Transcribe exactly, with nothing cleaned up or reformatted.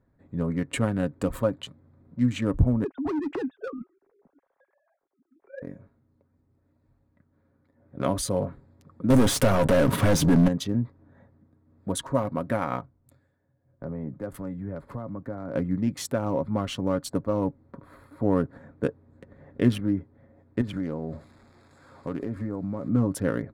You know, you're trying to deflect, use your opponent to win against them. Yeah. And also, another style that has been mentioned was Krav Maga. I mean, definitely you have Krav Maga, a unique style of martial arts developed for the Israel, Israel or the Israel military.